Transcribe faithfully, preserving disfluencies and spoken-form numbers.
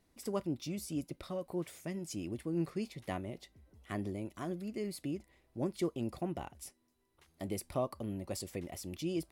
Next to weapon Juicy is the perk called Frenzy, which will increase your damage, handling, and reload speed once you're in combat. And this perk on an aggressive frame S M G is